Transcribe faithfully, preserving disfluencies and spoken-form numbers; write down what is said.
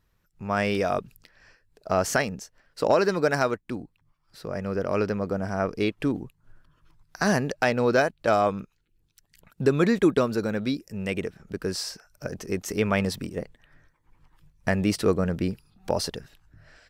my uh, uh, signs. So all of them are going to have a two. So I know that all of them are going to have a two. And I know that um, the middle two terms are going to be negative because uh, it's, it's a minus b, right? And these two are going to be positive.